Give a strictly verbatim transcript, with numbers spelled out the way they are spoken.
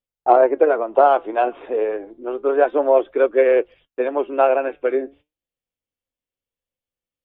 A ver, ¿qué te voy a contar? Al final, eh, nosotros ya somos, creo que tenemos una gran experiencia